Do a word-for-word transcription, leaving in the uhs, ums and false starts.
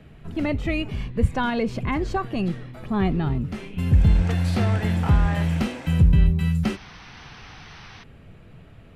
Documentary, The Stylish and Shocking Client nine.